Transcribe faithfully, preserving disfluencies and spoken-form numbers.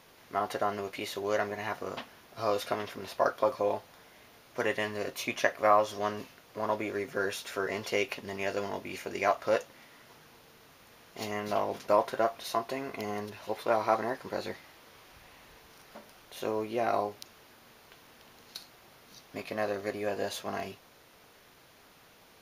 mounted onto a piece of wood. I'm going to have a, a hose coming from the spark plug hole. Put it into two check valves. One, one will be reversed for intake, and then the other one will be for the output. And I'll belt it up to something, and hopefully I'll have an air compressor. So yeah, I'll make another video of this when I